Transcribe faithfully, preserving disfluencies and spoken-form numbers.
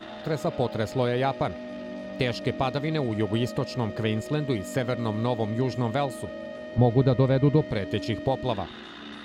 potresa potreslo je Japan. Teške padavine u jugoistočnom Queenslandu i severnom Novom Južnom Velsu mogu da dovedu do pretećih poplava.